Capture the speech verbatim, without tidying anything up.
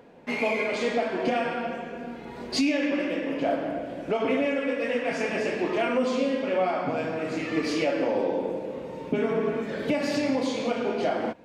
Que no sepa escuchar, siempre hay que escuchar. Lo primero que tenés que hacer es escuchar. No siempre vas a poder decir que sí a todo. Pero, ¿qué hacemos si no escuchamos?